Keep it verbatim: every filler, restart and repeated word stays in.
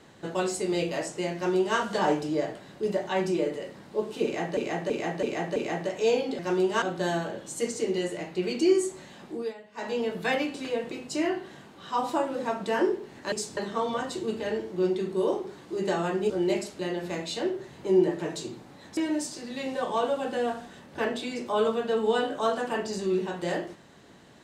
The policymakers, they are coming up the idea with the idea that okay, at the at the at the at the at the end, coming up of the sixteen days activities, we are having a very clear picture how far we have done and how much we can going to go with our next plan of action in the country. So in the, all over the countries, all over the world, all the countries we will have there.